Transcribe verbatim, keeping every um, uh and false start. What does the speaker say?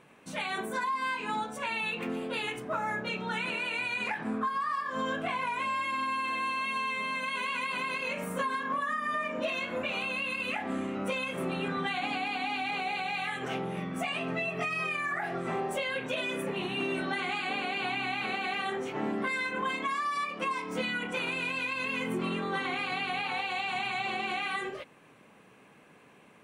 Chance I'll take, it's perfectly okay. Someone give me Disneyland. Take me there to Disneyland. And when I get to Disneyland,